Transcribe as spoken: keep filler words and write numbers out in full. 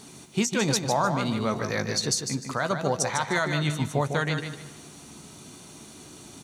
He's doing his bar menu over there. That's just incredible. It's a happy hour menu from four thirty to